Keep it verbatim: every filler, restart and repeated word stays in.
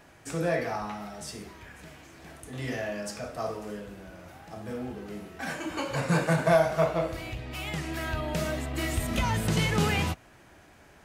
Discoteca, sì, lì è scattato quel avvenuto, quindi.